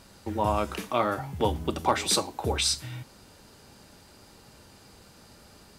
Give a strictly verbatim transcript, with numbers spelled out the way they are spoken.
log, or well, with the partial sum of course.